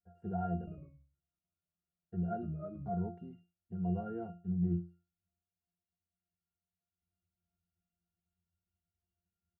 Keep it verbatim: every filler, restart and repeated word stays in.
في العالم: الألب، الروكي، هيمالايا، انديز.